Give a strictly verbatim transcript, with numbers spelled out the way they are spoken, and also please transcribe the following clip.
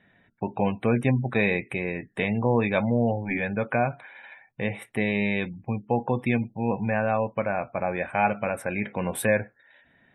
por- con todo el tiempo que, que tengo, digamos, viviendo acá, este, muy poco tiempo me ha dado para, para viajar, para salir, conocer.